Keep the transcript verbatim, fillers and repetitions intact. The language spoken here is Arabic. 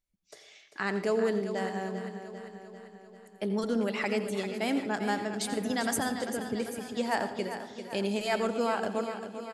عن جو ال- المدن والحاجات دي، يعني فاهم، ما ما- مش مدينة مثلا تقدر تلف فيها او كده. يعني هي برضو برضو